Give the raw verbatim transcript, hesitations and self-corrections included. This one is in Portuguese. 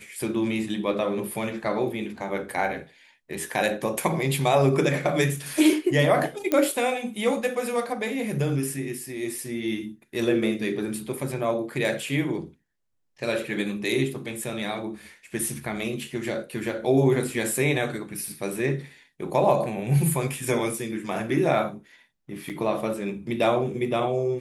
Se eu dormisse, ele botava no fone e ficava ouvindo. Ficava, cara, esse cara é totalmente maluco da cabeça. E aí eu acabei gostando. E eu depois eu acabei herdando esse, esse, esse elemento aí. Por exemplo, se eu tô fazendo algo criativo, sei lá, escrevendo um texto, ou pensando em algo especificamente que eu já, que eu já, ou eu já, já sei, né, o que eu preciso fazer, eu coloco um, um funkzão assim dos mais bizarros e fico lá fazendo. Me dá um, me dá um